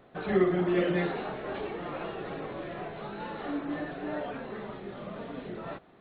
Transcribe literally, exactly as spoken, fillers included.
Two are going to be up next.